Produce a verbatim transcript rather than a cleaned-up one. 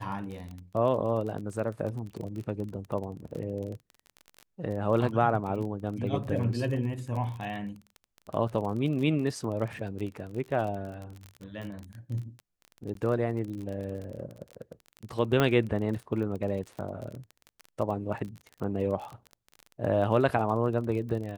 عالية يعني. اه اه لا المزارع بتاعتهم بتبقى نضيفة جدا طبعا. آه آه هقول لك بقى على معلومة جامدة من جدا أكتر يا البلاد يوسف. اللي نفسي أروحها يعني. اه طبعا، مين مين نفسه ما يروحش امريكا؟ امريكا كلنا. من الدول يعني ال- متقدمة جدا يعني في كل المجالات، فطبعا الواحد يتمنى يروحها. آه هقول لك على معلومة جامدة جدا يا